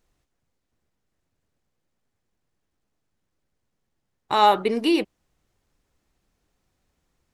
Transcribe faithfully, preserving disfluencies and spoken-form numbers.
اه بنجيب.